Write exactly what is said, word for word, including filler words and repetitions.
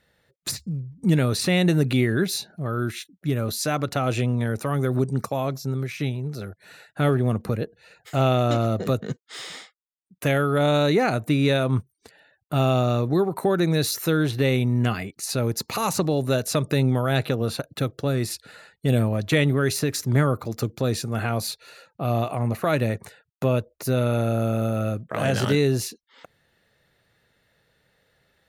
you know, sand in the gears, or, you know, sabotaging or throwing their wooden clogs in the machines, or however you want to put it. Uh, but they're, uh, yeah, the, um, uh, we're recording this Thursday night, so it's possible that something miraculous took place. You know, a January sixth miracle took place in the house, uh, on the Friday, but, uh, Probably as not. it is,